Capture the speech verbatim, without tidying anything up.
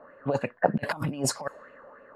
with the, the company's core